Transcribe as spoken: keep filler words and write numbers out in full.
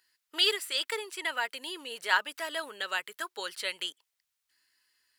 మీరు సేకరించిన వాటిని మీ జాబితాలో ఉన్న వాటితో పోల్చండి.